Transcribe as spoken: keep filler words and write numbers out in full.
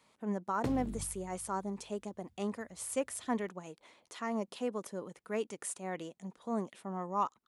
From the bottom of the sea I saw them take up an anchor of six hundred weight, tying a cable to it with great dexterity and pulling it from a rock.